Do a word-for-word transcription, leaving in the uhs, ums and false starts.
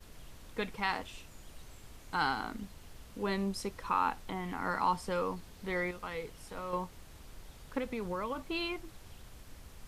good catch. Um, Whimsicott and are also very light, so could it be Whirlipede?